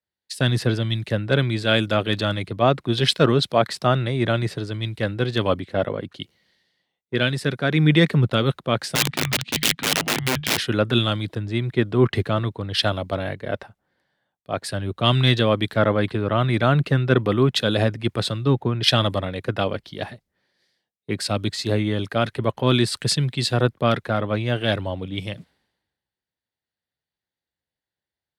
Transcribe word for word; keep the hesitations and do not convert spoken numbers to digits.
پاکستانی سرزمین کے اندر میزائل داغے جانے کے بعد گزشتہ روز پاکستان نے ایرانی سرزمین کے اندر جوابی کارروائی کی۔ ایرانی سرکاری میڈیا کے مطابق پاکستان کے اندر کی گئی کارروائی میں جیش العدل نامی تنظیم کے دو ٹھکانوں کو نشانہ بنایا گیا تھا۔ پاکستانی حکام نے جوابی کارروائی کے دوران ایران کے اندر بلوچ علیحدگی پسندوں کو نشانہ بنانے کا دعویٰ کیا ہے۔ ایک سابق سی آئی اے اہلکار کے بقول اس قسم کی سرحد پار کارروائیاں غیر معمولی ہیں۔